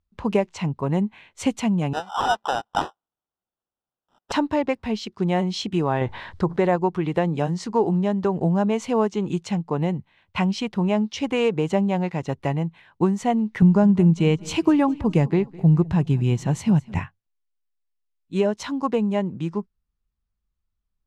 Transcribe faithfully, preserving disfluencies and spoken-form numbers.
폭약 창고는 세창량이 천팔백팔십구 년 십이월 독배라고 불리던 연수구 옥년동 옹암에 세워진 이 창고는 당시 동양 최대의 매장량을 가졌다는 온산 금광등재의 채굴용 폭약을 공급하기 위해서 세웠다. 이어 천구백 년 미국